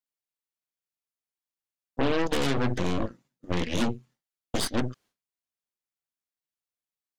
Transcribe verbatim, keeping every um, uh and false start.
Will they ever be really, isn't it?